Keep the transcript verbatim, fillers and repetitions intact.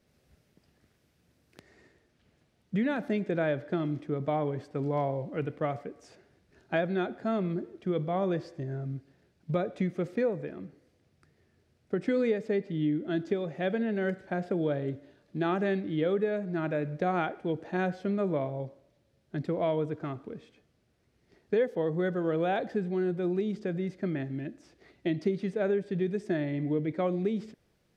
Do not think that I have come to abolish the law or the prophets. I have not come to abolish them, but to fulfill them. For truly I say to you, until heaven and earth pass away, not an iota, not a dot will pass from the law until all is accomplished. Therefore, whoever relaxes one of the least of these commandments and teaches others to do the same will be called least